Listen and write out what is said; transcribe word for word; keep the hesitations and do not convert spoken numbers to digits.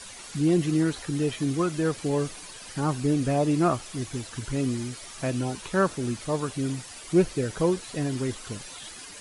The engineer's condition would therefore have been bad enough if his companions had not carefully covered him with their coats and waistcoats.